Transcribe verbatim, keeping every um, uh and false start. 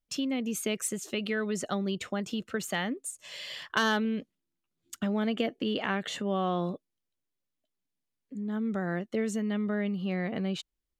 ninety-six, this figure was only twenty percent. Um, I want to get the actual number. There's a number in here, and I